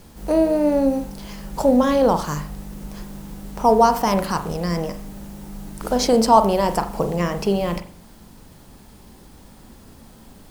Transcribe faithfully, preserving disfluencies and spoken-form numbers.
อืมคงไม่หรอกค่ะเพราะว่าแฟนคลับนิน่าเนี่ยก็ชื่นชอบนิน่าจากผลงานที่นิน่า